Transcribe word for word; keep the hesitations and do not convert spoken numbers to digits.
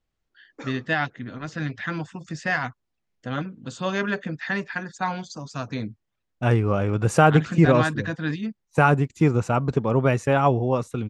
بتاعك يبقى مثلا الامتحان المفروض في ساعة، تمام، بس هو جايب لك امتحان يتحل في ساعة ونص أو ساعتين. ايوه ايوه، ده ساعة دي عارف أنت كتير أنواع اصلا. الدكاترة دي؟ ساعة دي كتير، ده ساعات بتبقى ربع ساعة وهو اصلا